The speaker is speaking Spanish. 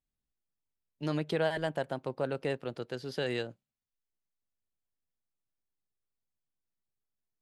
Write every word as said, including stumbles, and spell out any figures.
No me quiero adelantar tampoco a lo que de pronto te sucedió.